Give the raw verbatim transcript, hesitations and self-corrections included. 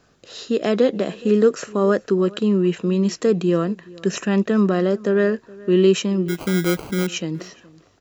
he added that he looks forward to working with Minister Dione to strengthen bilateral relations between both nations.